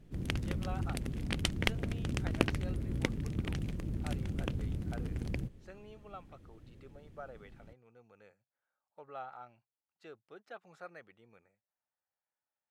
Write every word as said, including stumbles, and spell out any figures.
जेब्ला आं जोंनि फाइनान्सियेल रिपर्टफोरखौ फारि-फारियै आरो जोंनि मुलाम्फाखौ दिदोमै बारायबाय थानाय नुनो मोनो, अब्ला आं जोबोद जाफुंसारनाय बायदि मोनो।